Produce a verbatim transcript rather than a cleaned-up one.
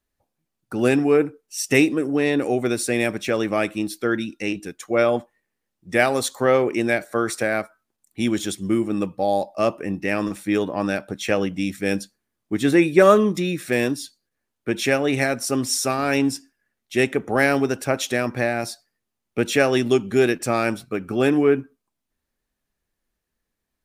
Glenwood, statement win over the Saint Apichelli Vikings, thirty-eight to twelve. Dallas Crow in that first half, he was just moving the ball up and down the field on that Pacelli defense, which is a young defense. Pacelli had some signs. Jacob Brown with a touchdown pass. Pacelli looked good at times, but Glenwood,